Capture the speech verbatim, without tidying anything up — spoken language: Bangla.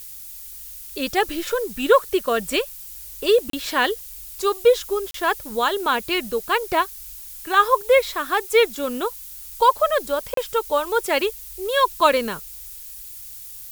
এটা ভীষণ বিরক্তিকর যে এই বিশাল চব্বিশ গুণ সাত ওয়ালমার্টের দোকানটা গ্রাহকদের সাহায্যের জন্য কখনও যথেষ্ট কর্মচারী নিয়োগ করে না।